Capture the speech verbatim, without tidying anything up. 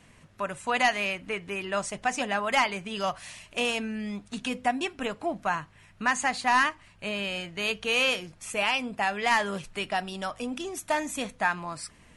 por fuera de, de, de los espacios laborales, digo, eh, y que también preocupa, más allá eh, de que se ha entablado este camino. ¿En qué instancia estamos?